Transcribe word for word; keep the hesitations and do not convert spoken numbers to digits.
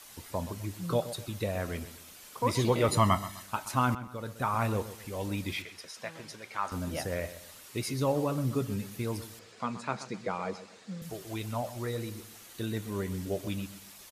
from, but you've got to be daring. This is what you're talking about. At times, you've got to dial up your leadership to step into the chasm and yeah. say, this is all well and good and it feels fantastic, guys, mm. but we're not really delivering what we need